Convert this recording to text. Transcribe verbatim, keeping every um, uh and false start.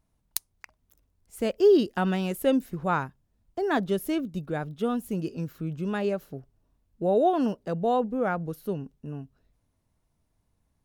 Sɛ iyi amanyɛsɛm fi hɔ a, ɛna Joseph de Graaf Johnson yɛ mfiridwumayɛfo. Wɔwoo no Ɛbɔwbere bosom no.